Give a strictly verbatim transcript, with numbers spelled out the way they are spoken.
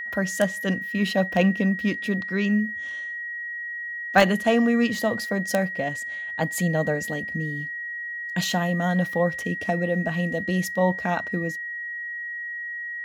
persistent fuchsia pink and putrid green. By the time we reached Oxford Circus, I'd seen others like me. A shy man of forty cowering behind a baseball cap who was